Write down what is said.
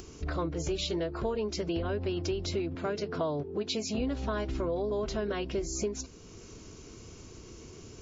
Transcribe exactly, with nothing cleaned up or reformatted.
composition according to the O B D two protocol, which is unified for all automakers since